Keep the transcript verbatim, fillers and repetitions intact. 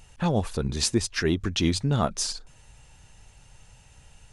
How often does this tree produce nuts?